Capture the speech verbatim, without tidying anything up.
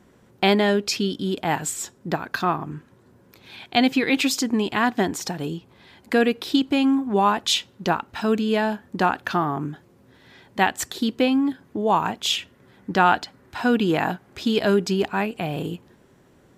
N O T E S dot com. And if you're interested in the Advent study, go to keeping watch dot podia dot com. That's keeping watch dot podia, P O D I A,